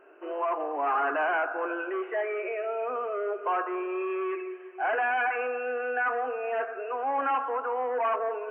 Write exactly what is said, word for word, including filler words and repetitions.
وهو على كل شيء قدير. ألا إنهم يثنون صدورهم